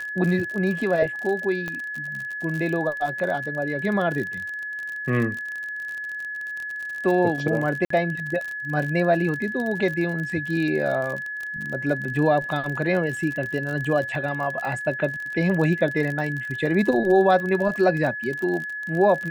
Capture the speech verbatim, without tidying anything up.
उन्हीं उन्हीं की वाइफ को कोई गुंडे लोग आकर आतंकवादी आके मार देते हैं। हम्म तो अच्छा वो मरते टाइम जब मरने वाली होती तो वो कहती है उनसे कि आ, मतलब जो आप काम कर रहे हैं वैसे ही करते रहना, जो अच्छा काम आप आज तक करते हैं वही करते रहना इन फ्यूचर भी। तो वो बात उन्हें बहुत लग जाती है, तो वो अपने